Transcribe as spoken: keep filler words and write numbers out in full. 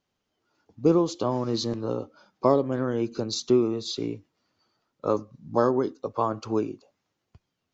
Biddlestone is in the parliamentary constituency of Berwick-upon-Tweed.